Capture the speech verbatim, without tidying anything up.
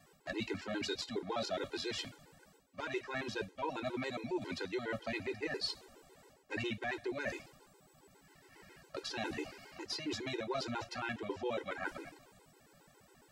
and he confirms that Stewart was out of position. But he claims that Dolan never made a move until your airplane hit his. Then he backed away. Look, Sandy, it seems to me there was enough time to avoid what happened.